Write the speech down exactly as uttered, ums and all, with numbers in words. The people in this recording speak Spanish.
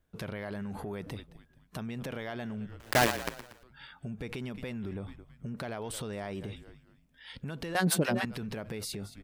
te regalan un juguete. También te regalan un caldo, un pequeño péndulo, un calabozo de aire. No te dan solamente un trapecio,